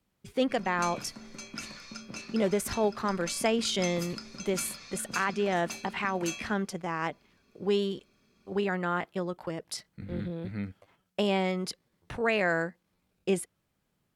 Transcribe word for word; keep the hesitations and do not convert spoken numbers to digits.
Think about, you know, this whole conversation, this this idea of, of how we come to that. We we are not ill-equipped. Mm-hmm. Mm-hmm. And prayer is